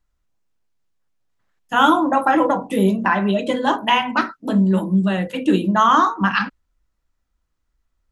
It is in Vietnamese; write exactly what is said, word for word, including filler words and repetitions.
Không, đâu phải Hữu đọc truyện, tại vì ở trên lớp đang bắt bình luận về cái chuyện đó mà ảnh